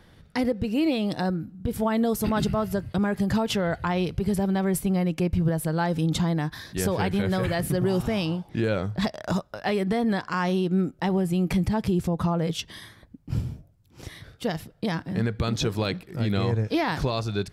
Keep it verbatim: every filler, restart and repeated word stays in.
At the beginning, um, before I know so much about the American culture, I because I've never seen any gay people that's alive in China, yeah, so fair, I didn't fair, know fair. that's the real thing. Yeah. I, then I I was in Kentucky for college. Jeff, yeah. And a bunch of like, you know, yeah. closeted